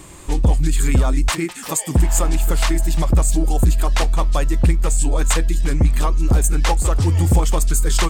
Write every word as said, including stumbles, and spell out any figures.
und auch nicht Realität. Was du Wichser nicht verstehst, ich mach das, worauf ich grad Bock hab. Bei dir klingt das so, als hätte ich nen Migranten als nen Boxsack und du voll Spaß bist echt stolz.